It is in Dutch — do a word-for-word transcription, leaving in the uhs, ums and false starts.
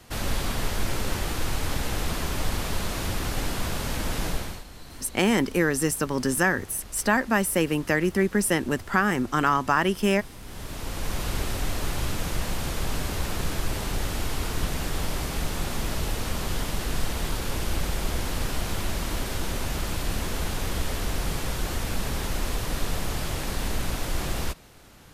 And irresistible desserts. Start by saving thirty-three percent with Prime on all body care.